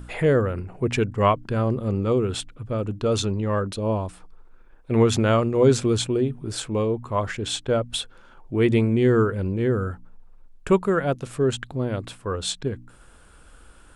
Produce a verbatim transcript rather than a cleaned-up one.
heron which had dropped down unnoticed about a dozen yards off, and was now noiselessly, with slow, cautious steps, wading nearer and nearer, took her at the first glance for a stick.